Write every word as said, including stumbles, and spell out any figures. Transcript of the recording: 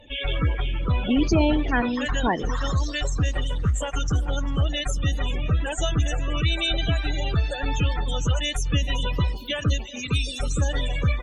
دی جی حمید کاری